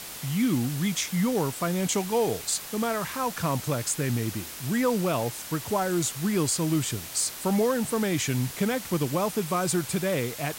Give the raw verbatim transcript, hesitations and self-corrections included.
you reach your financial goals, no matter how complex they may be. Real wealth requires real solutions. For more information, connect with a wealth advisor today at